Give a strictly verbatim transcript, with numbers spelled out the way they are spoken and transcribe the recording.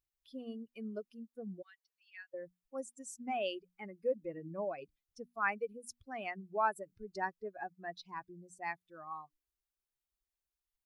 King, in looking from one to the other, was dismayed and a good bit annoyed to find that his plan wasn't productive of much happiness after all.